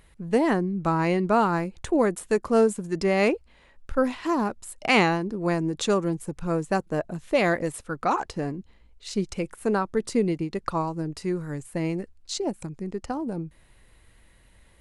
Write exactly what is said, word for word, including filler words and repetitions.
Then, by and by, towards the close of the day, perhaps, and when the children suppose that the affair is forgotten, she takes an opportunity to call them to her, saying that she has something to tell them.